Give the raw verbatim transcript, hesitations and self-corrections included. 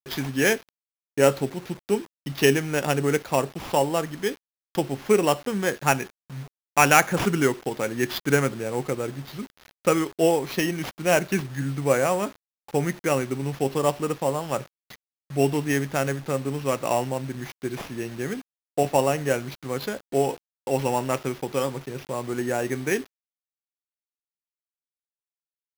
çizgiye. Ya topu tuttum. İki elimle hani böyle karpuz sallar gibi topu fırlattım ve hani alakası bile yok potayla. Yetiştiremedim yani, o kadar güçsüz. Tabii o şeyin üstüne herkes güldü bayağı ama komik bir anıydı. Bunun fotoğrafları falan var. Bodo diye bir tane bir tanıdığımız vardı. Alman bir müşterisi yengemin. O falan gelmişti maça. O o zamanlar tabii fotoğraf makinesi falan böyle yaygın değil.